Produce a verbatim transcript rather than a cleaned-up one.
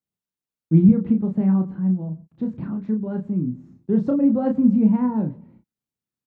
We hear people say all the time, well, just count your blessings. There's so many blessings you have.